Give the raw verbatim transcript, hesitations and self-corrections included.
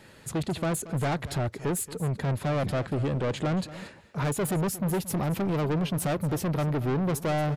es richtig weiß, Werktag ist und kein Feiertag wie hier in Deutschland. Heißt das, Sie mussten sich zum Anfang Ihrer römischen Zeit ein bisschen dran gewöhnen, dass da